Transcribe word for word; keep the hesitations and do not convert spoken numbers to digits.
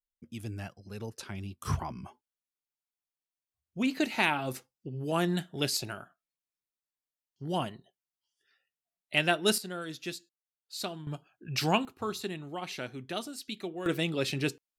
even that little tiny crumb. We could have one listener. One. And that listener is just some drunk person in Russia who doesn't speak a word of English and just